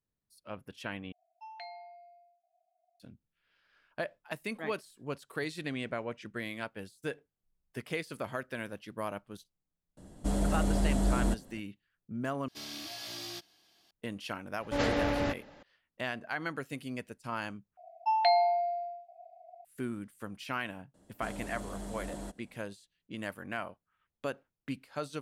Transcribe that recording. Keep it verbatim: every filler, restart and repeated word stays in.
of the Chinese. And I, I think right. what's what's crazy to me about what you're bringing up is that the case of the heart thinner that you brought up was about the same time as the melon in China. That was two thousand eight. And I remember thinking at the time, food from China, if I can ever avoid it, because you never know. But because of